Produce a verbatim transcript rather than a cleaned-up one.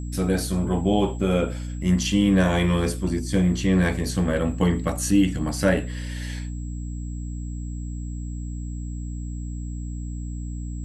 adesso un robot in Cina, in un'esposizione in Cina che insomma era un po' impazzito, ma sai,